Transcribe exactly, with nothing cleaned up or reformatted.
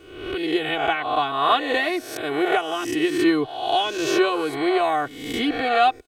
Get hit back on Monday, and we've got a lot to get to on the show as we are keeping up